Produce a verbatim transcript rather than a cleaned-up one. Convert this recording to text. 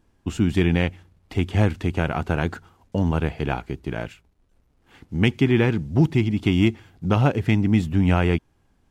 Su üzerine teker teker atarak onları helak ettiler. Mekkeliler bu tehlikeyi daha Efendimiz dünyaya